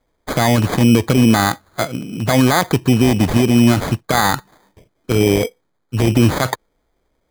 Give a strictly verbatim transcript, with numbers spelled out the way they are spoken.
stavo dicendo prima, eh, da un lato tu vedi giri in una città e vedi un sacco